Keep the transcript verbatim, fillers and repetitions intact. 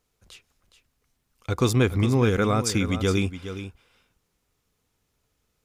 Ako sme v minulej relácii videli,